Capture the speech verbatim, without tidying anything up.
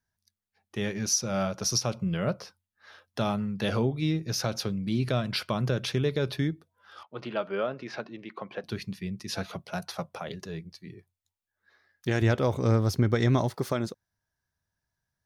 Der ist, äh, das ist halt ein Nerd. Dann der Hoagie ist halt so ein mega entspannter, chilliger Typ. Und die Laverne, die ist halt irgendwie komplett durch den Wind, die ist halt komplett verpeilt irgendwie. Ja, die hat auch, äh, was mir bei ihr mal aufgefallen ist,